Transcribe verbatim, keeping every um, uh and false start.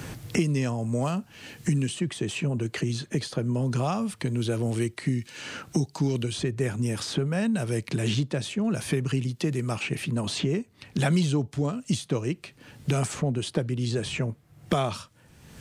et néanmoins une succession de crises extrêmement graves que nous avons vécues au cours de ces dernières semaines avec l'agitation, la fébrilité des marchés financiers, la mise au point historique d'un fonds de stabilisation par